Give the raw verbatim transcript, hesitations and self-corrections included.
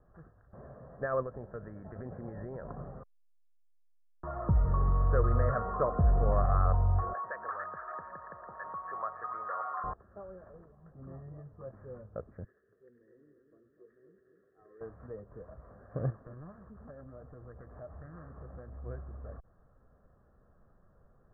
Now we're looking for the Da Vinci Museum. So we may have stopped for uh, a second one and too much of vino. That's true. Very much as like a captain and it's a French word.